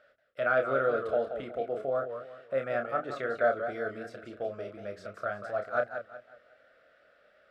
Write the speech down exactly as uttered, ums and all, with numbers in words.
And I've literally told people before, hey man, I'm just here to grab a beer, meet some people, maybe make some friends. Like, I,